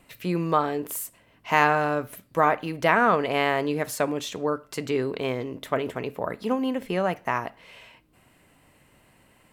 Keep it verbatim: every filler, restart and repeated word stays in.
few months have brought you down and you have so much work to do in twenty twenty-four. You don't need to feel like that.